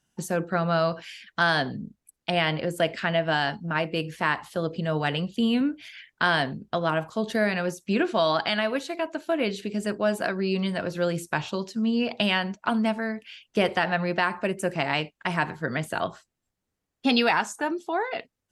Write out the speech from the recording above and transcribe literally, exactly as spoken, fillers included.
episode promo. Um, and it was like kind of a My Big Fat Filipino Wedding theme, um, a lot of culture, and it was beautiful. And I wish I got the footage because it was a reunion that was really special to me, and I'll never get that memory back, but it's okay. I, I have it for myself. Can you ask them for it?